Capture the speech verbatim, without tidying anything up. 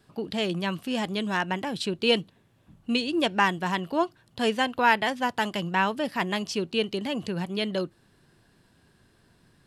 cụ thể nhằm phi hạt nhân hóa bán đảo Triều Tiên. Mỹ, Nhật Bản và Hàn Quốc thời gian qua đã gia tăng cảnh báo về khả năng Triều Tiên tiến hành thử hạt nhân đầu